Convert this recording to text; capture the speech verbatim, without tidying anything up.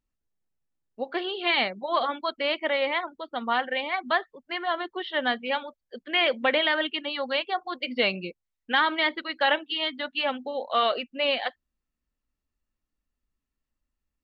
वो कहीं है, वो हमको देख रहे हैं, हमको संभाल रहे हैं, बस उतने में हमें खुश रहना चाहिए। हम उत- उतने बड़े लेवल के नहीं हो गए कि हमको दिख जाएंगे। ना हमने ऐसे कोई कर्म किए हैं जो कि हमको अ, इतने